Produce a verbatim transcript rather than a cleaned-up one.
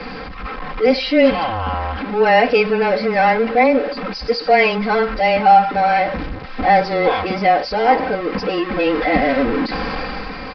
This should work, even though it's in item frame. It's displaying half day, half night as it is outside because it's evening and